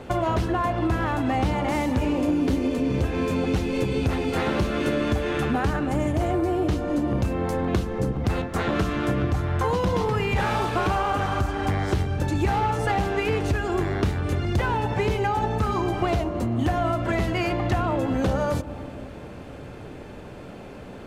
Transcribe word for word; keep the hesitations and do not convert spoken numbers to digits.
Love like my man and me. My man and me. Ooh, young heart, to yourself be true. Don't be no fool when love really don't love.